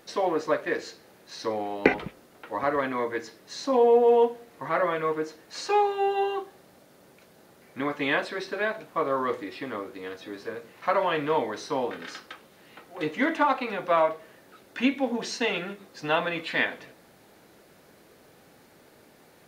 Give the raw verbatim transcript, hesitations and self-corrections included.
Sol is like this. Sol. Or how do I know if it's sol? Or how do I know if it's sol? You know what the answer is to that? Father Orpheus, you know what the answer is to that. How do I know where sol is? If you're talking about people who sing Znameni chant,